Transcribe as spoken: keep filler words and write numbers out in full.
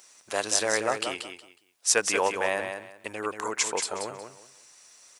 "That is very lucky," said the old man in a reproachful tone.